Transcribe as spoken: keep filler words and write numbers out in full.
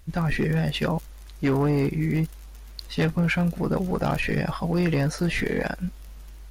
大学院校有位于先锋山谷的五大学院和威廉斯学院。